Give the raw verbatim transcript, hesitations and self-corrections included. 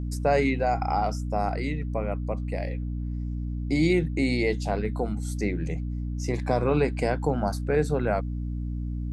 dispuesta a ir a, hasta ir y pagar parqueadero, ir y echarle combustible. Si el carro le queda con más peso, le va